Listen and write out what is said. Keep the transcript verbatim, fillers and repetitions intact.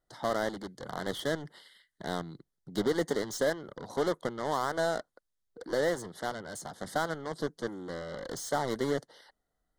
انتحار عالي جدا، علشان جبلة الانسان خلق ان هو على لازم فعلا اسعى. ففعلا نقطة السعي ديت